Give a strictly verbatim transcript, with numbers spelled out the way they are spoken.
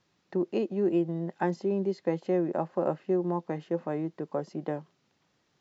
to aid you in answering this question we offer A few more questions for you to consider